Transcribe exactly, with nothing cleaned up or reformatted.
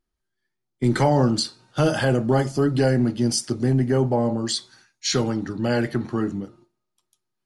In Karns, Hunt had a breakthrough game against the Bendigo Bombers, showing dramatic improvement.